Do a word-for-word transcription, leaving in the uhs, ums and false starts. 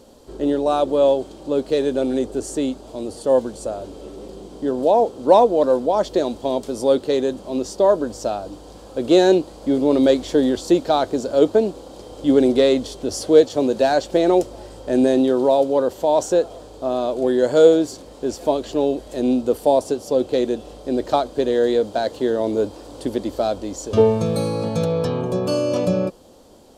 and your live well located underneath the seat on the starboard side. Your raw water washdown pump is located on the starboard side. Again, you would want to make sure your seacock is open. You would engage the switch on the dash panel, and then your raw water faucet uh, or your hose is functional, and the faucet's located in the cockpit area back here on the two fifty-five D C.